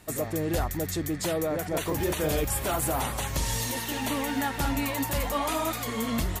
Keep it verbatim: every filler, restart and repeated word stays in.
Za ten rap na ciebie działa jak na kobietę ekstaza. Jestem wolna, pamiętaj o tym.